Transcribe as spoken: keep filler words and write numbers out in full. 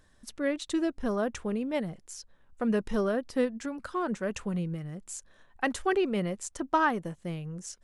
Bridge to the Pillar twenty minutes, from the Pillar to Drumcondra twenty minutes, and twenty minutes to buy the things.